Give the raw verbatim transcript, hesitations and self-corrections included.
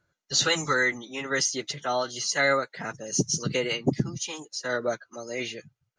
The Swinburne University of Technology Sarawak campus is located in Kuching, Sarawak, Malaysia.